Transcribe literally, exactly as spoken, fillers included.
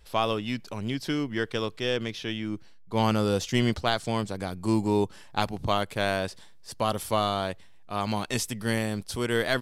follow you on YouTube, Your Que Lo Que. Make sure you go on other streaming platforms. I got Google, Apple Podcasts, Spotify. I'm on Instagram, Twitter, every